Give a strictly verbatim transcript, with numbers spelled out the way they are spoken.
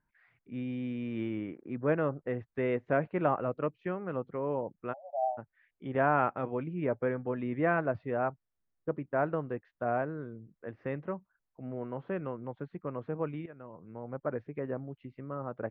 Y, y bueno, este, sabes que la, la otra opción, el otro plan era ir a, a Bolivia, pero en Bolivia, la ciudad capital donde está el, el centro, como no sé, no, no sé si conoces Bolivia, no, no me parece que haya muchísimas atracciones